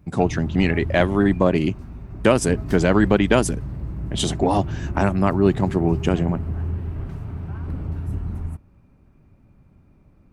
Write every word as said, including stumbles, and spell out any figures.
culture and community. Everybody does it because everybody does it. It's just like, well, I'm not really comfortable with judging. I'm like,